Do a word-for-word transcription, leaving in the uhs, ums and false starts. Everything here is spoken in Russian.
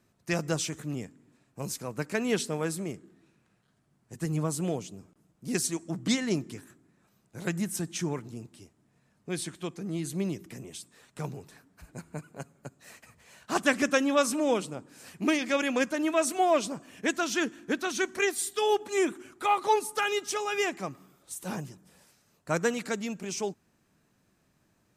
Ты отдашь их мне. Он сказал, да, конечно, возьми. Это невозможно. Если у беленьких родится черненький. Ну, если кто-то не изменит, конечно, кому-то. А так это невозможно. Мы говорим, это невозможно. Это же, это же преступник. Как он станет человеком? Станет. Когда Никодим пришел